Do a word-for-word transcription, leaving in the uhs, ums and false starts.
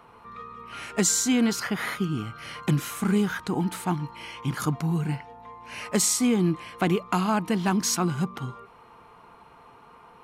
'n seun is gegee, in vreugde ontvang en gebore. 'n seun wat die aarde langs sal huppel.